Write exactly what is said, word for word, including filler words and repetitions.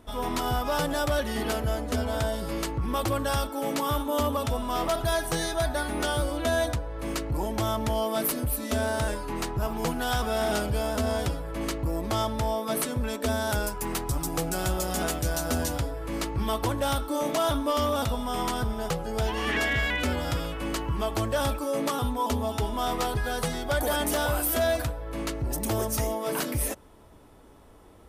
Koma abana balira na njala, makonda kumwambo bakoma bakazi badangaule. Koma mo basimsiya, amuna bagay. Koma mo basimleka, amuna bagay. Makonda kumwambo bakoma wana balira na njala, makonda kumwambo bakoma bakazi badangaule. Koma mo basimsiya.